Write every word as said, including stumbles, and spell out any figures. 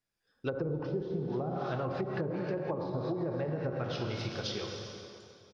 La traducció és singular en el fet que evita qualsevulla mena de personificació.